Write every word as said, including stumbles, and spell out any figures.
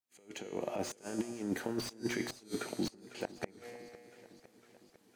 Photo are standing in concentric circles and clapping.